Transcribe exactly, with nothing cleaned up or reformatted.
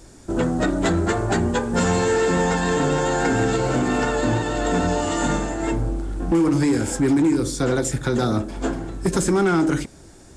Muy buenos días, bienvenidos a Galaxia Escaldada. Esta semana trajimos